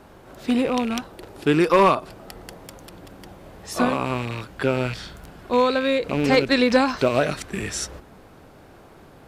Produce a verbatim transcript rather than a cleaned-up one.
Fill it all up. Fill it up? So, oh, God. All of it. I'm Take the lid off. Die off this.